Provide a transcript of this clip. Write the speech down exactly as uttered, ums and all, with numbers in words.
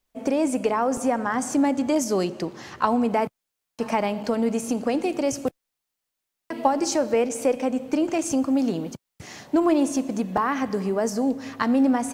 treze graus e a máxima de dezoito. A umidade ficará em torno de cinquenta e três por cento. Pode chover cerca de trinta e cinco milímetros. No município de Barra do Rio Azul, a mínima